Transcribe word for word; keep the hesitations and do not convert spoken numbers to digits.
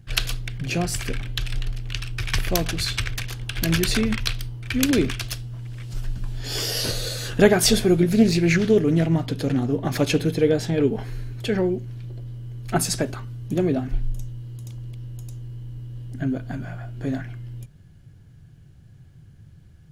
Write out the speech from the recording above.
Just focus, and you see, you will. Ragazzi, io spero che il video vi sia piaciuto. L'ogni armato è tornato. Ah, faccio a tutti i ragazzi nel lupo. Ciao ciao. Anzi, aspetta, vediamo i danni. E eh beh, eh beh, beh, i danni.